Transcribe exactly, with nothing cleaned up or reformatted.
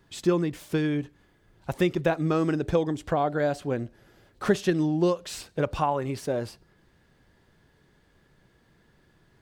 still need food. I think of that moment in the Pilgrim's Progress when Christian looks at Apollo and he says,